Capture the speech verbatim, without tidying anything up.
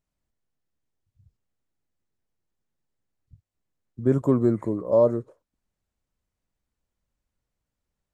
बिल्कुल बिल्कुल। और